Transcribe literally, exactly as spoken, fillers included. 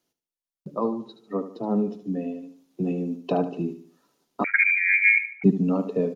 The old rotund man named Dudley did not have